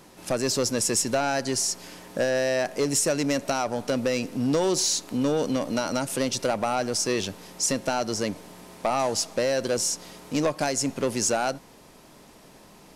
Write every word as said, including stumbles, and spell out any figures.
fazer suas necessidades. É, eles se alimentavam também nos, no, no, na, na frente de trabalho, ou seja, sentados em paus, pedras, em locais improvisados.